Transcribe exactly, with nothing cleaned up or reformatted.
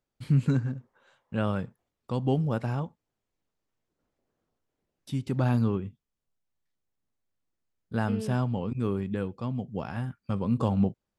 Rồi, có bốn quả táo, chia cho ba người. Làm Ừ. sao mỗi người đều có một quả mà vẫn còn một